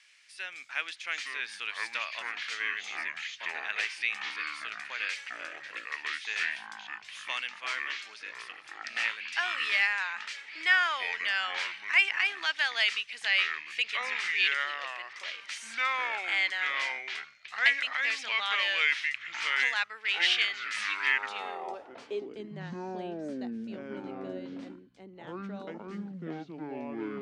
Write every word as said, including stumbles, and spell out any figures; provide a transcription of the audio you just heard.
Um, how was trying to sort of start off a career in music on the L A scene? Was it sort of quite a, uh, an inclusive, fun environment? Was it sort of nail and Oh yeah, no, no. I, I love L A because I think it's a creatively oh, yeah. open place. No, and um, no. I, I think there's I a lot L A of collaborations you can do in, in that place that feel really good and, and natural. I think there's a lot of